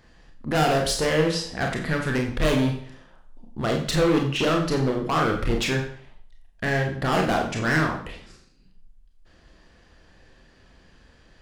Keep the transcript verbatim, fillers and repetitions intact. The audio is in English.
Got upstairs after comforting Peggy. My toad jumped in the water pitcher and got about drowned.